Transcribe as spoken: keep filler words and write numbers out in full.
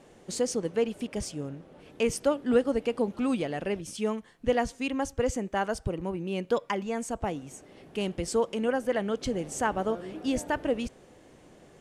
proceso de verificación. Esto luego de que concluya la revisión de las firmas presentadas por el movimiento Alianza País, que empezó en horas de la noche del sábado y está previsto